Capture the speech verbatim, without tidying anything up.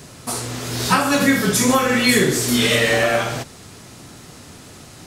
I've lived here for two hundred years. Yeah.